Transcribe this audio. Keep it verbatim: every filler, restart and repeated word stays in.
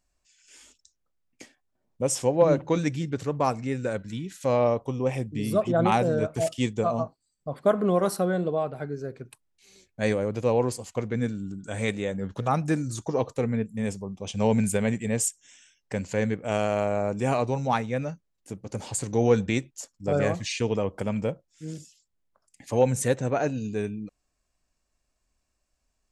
بس فهو مم. كل جيل بيتربى على الجيل اللي قبليه، فكل واحد بالظبط بيجيب معاه يعني آه آه التفكير ده. آه اه آه افكار بنورثها بين لبعض، حاجه زي كده. ايوه ايوه، ده توارث افكار بين الاهالي يعني. بيكون عند الذكور اكتر من الاناث برضه، عشان هو من زمان الاناث كان فاهم يبقى ليها ادوار معينه تبقى تنحصر جوه البيت، لا ليها في ايوه. الشغل او الكلام ده. مم. فهو من ساعتها بقى ال-